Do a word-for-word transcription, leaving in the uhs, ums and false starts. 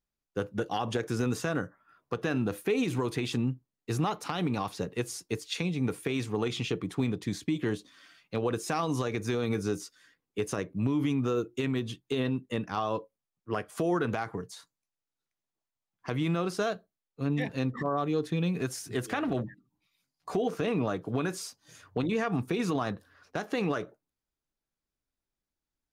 The, the object is in the center. But then the phase rotation is not timing offset. It's it's changing the phase relationship between the two speakers. And what it sounds like it's doing is it's it's like moving the image in and out, like forward and backwards. Have you noticed that in, yeah. in car audio tuning? It's it's kind of a cool thing. Like when it's when you have them phase aligned, that thing like